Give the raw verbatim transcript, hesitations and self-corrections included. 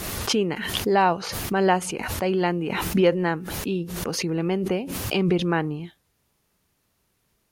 China, Laos, Malasia, Tailandia, Vietnam y, posiblemente, en Birmania.